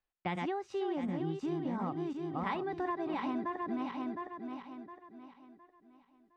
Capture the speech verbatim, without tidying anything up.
ラジオ シーエムにじゅうびょうタイムトラベル編。